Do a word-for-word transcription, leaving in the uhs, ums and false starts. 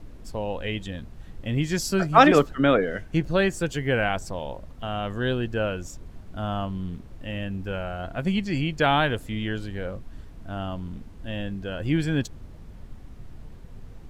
asshole agent, and he just I he, thought he just, looked familiar. He plays such a good asshole, uh, really does. Um, and uh, I think he he died a few years ago, um, and uh, he was in the